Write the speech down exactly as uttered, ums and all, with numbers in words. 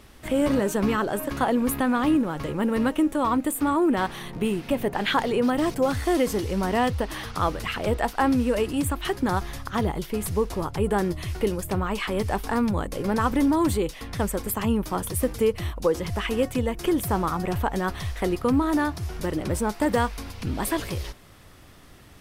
خير لجميع الأصدقاء المستمعين، ودايما وين ما كنتوا عم تسمعونا بكافة أنحاء الإمارات وخارج الإمارات عبر حياة أف أم يو اي اي صفحتنا على الفيسبوك، وأيضا كل مستمعي حياة أف أم ودايما عبر الموجة خمسة وتسعين فاصلة ستة. بوجه تحياتي لكل سمع عم رافقنا. خليكم معنا، برنامجنا ابتدى. مساء الخير.